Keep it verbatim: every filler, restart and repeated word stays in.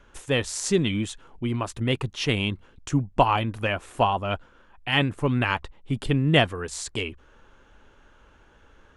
their sinews we must make a chain to bind their father, and from that he can never escape."